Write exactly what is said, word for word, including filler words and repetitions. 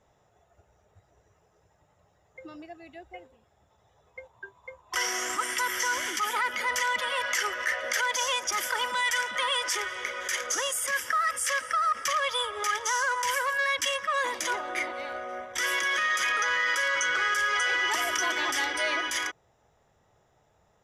Mummy का video कर दी।